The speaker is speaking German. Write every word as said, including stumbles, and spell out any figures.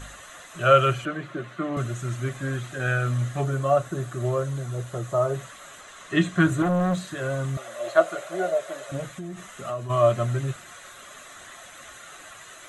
Ja, da stimme ich dir zu. Das ist wirklich ähm, Problematik geworden in letzter Zeit. Ich persönlich, ähm, ich hatte früher natürlich Netflix, aber dann bin ich